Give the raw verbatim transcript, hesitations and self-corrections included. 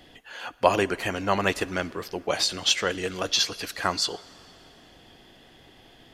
Barley became a nominated member of the Western Australian Legislative Council.